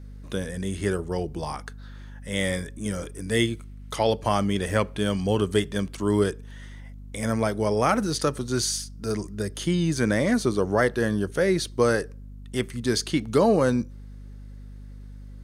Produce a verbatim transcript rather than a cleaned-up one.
and they hit a roadblock, and you know, and they call upon me to help them, motivate them through it. And I'm like, well, a lot of this stuff is just the the keys and the answers are right there in your face, but if you just keep going,